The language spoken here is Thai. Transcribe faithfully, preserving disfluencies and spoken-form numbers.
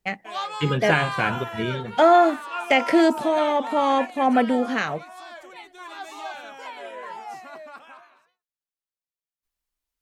เงี้ยที่มันแต่สร้างสรรค์กว่านี้ เออ แต่คือพอพอพอมาดูข่าว